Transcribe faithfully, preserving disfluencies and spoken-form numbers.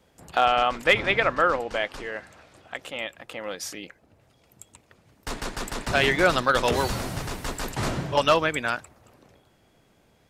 Um, they they got a murder hole back here. I can't I can't really see. Uh, you're good on the murder hole. We're well, no, maybe not.